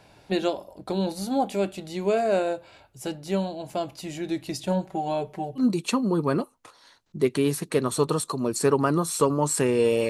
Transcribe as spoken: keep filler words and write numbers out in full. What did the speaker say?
Mais genre, commence doucement, tu vois, tu dis, ouais, euh, ça te dit, on, on fait un petit jeu de questions pour, euh, pour... Un dicho muy bueno de que dice que nosotros como el ser humano somos eh,